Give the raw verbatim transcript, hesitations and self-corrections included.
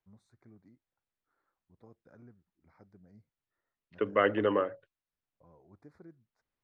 نص كيلو دقيق، وتقعد تقلب لحد ما ايه، ما تبقى تقلب. عجينة معاك. اه، وتفرد